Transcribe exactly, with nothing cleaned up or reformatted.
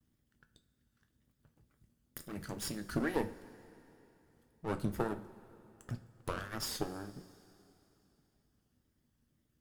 When it comes to your career, working for a boss or